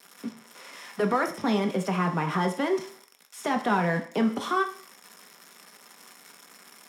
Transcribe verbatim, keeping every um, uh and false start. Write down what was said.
The birth plan is to have my husband, stepdaughter, impo-